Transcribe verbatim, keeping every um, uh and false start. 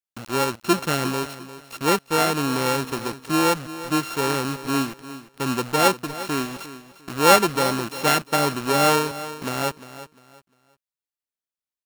was two-timers, swift riding mares of the pure Duchenne breed, from the best of trees, watered them and stopped by the well-mouthed